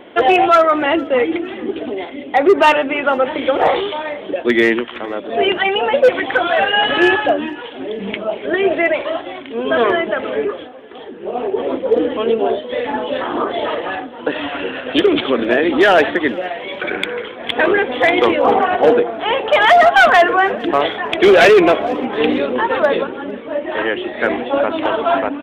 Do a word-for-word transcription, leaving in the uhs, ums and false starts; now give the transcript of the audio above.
It'll be more romantic. Everybody be on the cigarette. Look at Angel. Please, I need my favorite color. Please didn't. No. Only one. You don't go to that. Yeah, I figured. I'm gonna trade so, you. Hold it. Can I have a red one? Huh? Dude, I didn't know. I have a red one. Here, she's coming.